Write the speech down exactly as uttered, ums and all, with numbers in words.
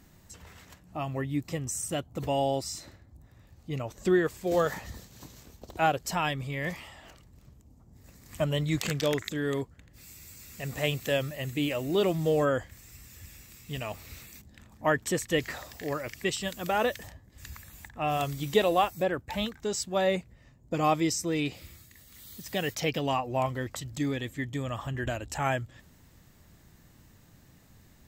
um, where you can set the balls, you know, three or four at a time here. And then you can go through and paint them and be a little more, you know, artistic or efficient about it. Um, you get a lot better paint this way, but obviously it's going to take a lot longer to do it if you're doing a hundred at a time.